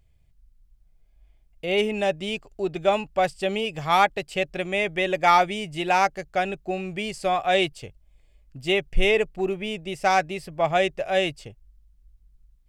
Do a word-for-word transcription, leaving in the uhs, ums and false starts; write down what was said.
एहि नदीक उद्गम पश्चिमी घाट क्षेत्रमे बेलगावी जिलाक कनकुम्बीसँ अछि, जे फेर पूर्वी दिशा दिस बहैत अछि।